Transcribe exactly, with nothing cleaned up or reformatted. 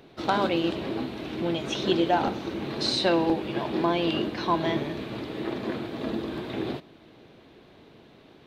cloudy when it's heated up. So, you know, my common